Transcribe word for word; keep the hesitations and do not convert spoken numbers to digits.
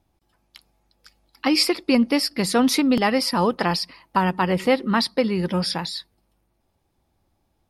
Hay serpientes que son similares a otras para parecer más peligrosas.